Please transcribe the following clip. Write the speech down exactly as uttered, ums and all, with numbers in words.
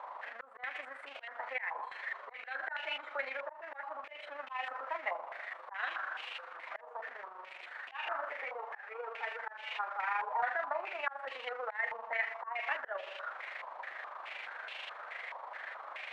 duzentos e cinquenta reais. Lembrando que ela tem disponível para quem gosta do precinho básico também, tá? Dá para você prender o cabelo, fazer o rabo de cavalo. Ela também tem alça de regulagem, saia padrão.